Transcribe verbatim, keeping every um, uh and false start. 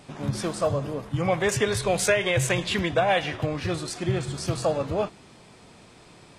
com seu Salvador. E uma vez que eles conseguem essa intimidade com Jesus Cristo, seu Salvador,